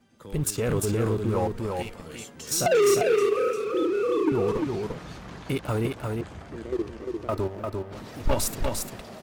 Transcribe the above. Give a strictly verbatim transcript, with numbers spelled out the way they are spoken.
Pensiero delle loro due opere. Sai, sai. Loro, loro. E avrei, avrei. Ado, ado. I posti, posteri.